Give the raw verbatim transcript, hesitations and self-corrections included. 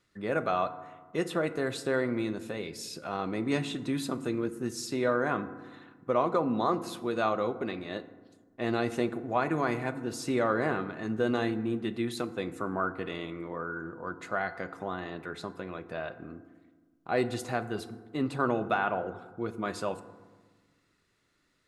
forget about, it's right there staring me in the face. Uh, maybe I should do something with this C R M. But I'll go months without opening it. And I think, why do I have the C R M? And then I need to do something for marketing or, or track a client or something like that. And I just have this internal battle with myself